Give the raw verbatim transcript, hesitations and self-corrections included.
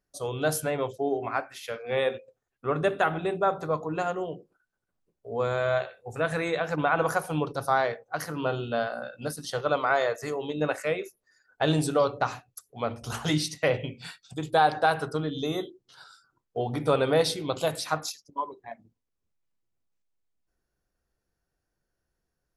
والناس نايمه فوق ومحدش شغال. الورديه بتاع بالليل بقى بتبقى كلها نوم. و... وفي الاخر ايه، اخر ما انا بخاف من المرتفعات، اخر ما ال... الناس اللي شغاله معايا زهقوا مني انا خايف، قال لي انزل اقعد تحت وما تطلعليش تاني. فضلت قاعد تحت طول الليل، وجيت وانا ماشي ما طلعتش حتى شفت معاهم حاجه.